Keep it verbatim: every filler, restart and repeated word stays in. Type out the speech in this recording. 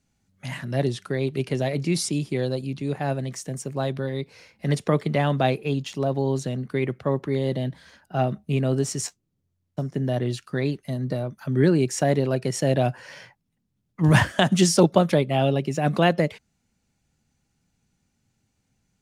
Man, that is great because I do see here that you do have an extensive library and it's broken down by age levels and grade appropriate. And, um, you know, this is something that is great. And uh, I'm really excited. Like I said, uh, I'm just so pumped right now. Like I said, I'm glad that